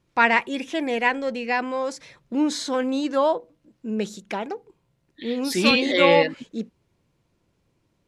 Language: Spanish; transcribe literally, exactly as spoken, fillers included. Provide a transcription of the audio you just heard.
para ir generando, digamos, un sonido mexicano, un sí, sonido eh, y